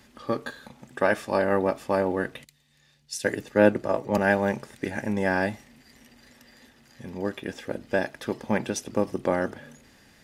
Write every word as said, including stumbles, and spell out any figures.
hook, dry fly or wet fly will work. Start your thread about one eye length behind the eye and work your thread back to a point just above the barb.